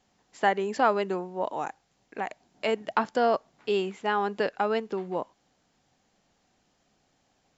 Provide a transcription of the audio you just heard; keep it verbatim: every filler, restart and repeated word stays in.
studying so I went to work what like and after As then I wanted I went to work